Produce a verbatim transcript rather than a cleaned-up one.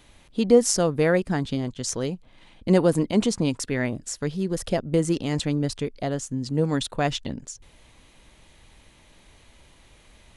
He did so very conscientiously, and it was an interesting experience, for he was kept busy answering Mister Edison's numerous questions.